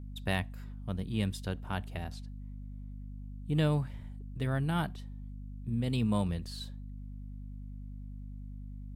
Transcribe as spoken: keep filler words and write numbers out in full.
It's back on the E M Stud podcast. You know, there are not many moments